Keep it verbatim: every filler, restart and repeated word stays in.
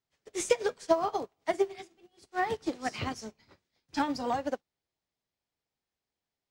But the set looks so old, as if it hasn't been used for ages. No, it hasn't. Tom's all over the